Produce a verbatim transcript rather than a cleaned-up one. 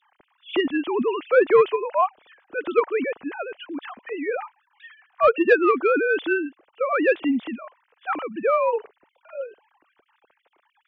现实中中摔跤手的话，那这首歌应该是他的出场配乐啦。好，接下来这首歌呢是找一下新新哦，唱的比较呃